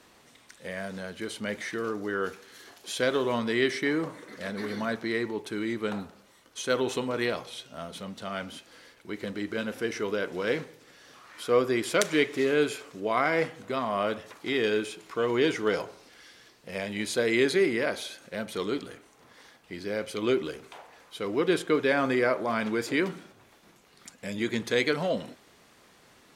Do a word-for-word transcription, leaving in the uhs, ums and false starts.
and uh, just make sure we're settled on the issue, and we might be able to even settle somebody else. Uh, sometimes we can be beneficial that way. So the subject is why God is pro-Israel. And you say, is he? Yes, absolutely. He's absolutely. So we'll just go down the outline with you, and you can take it home.